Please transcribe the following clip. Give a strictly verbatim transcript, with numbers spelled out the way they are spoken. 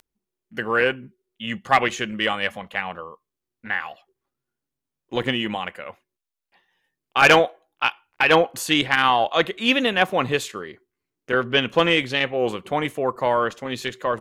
the grid, you probably shouldn't be on the F one calendar now. Looking at you, Monaco. I don't I, I don't see how, like, even in F one history, there have been plenty of examples of twenty-four cars, twenty-six cars